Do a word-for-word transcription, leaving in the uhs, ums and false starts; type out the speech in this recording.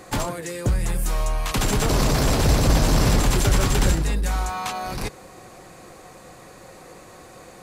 What they waiting for?